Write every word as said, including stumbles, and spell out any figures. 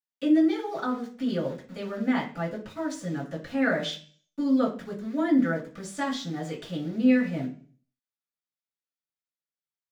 In the middle of a field they were met by the parson of the parish, who looked with wonder at the procession as it came near him.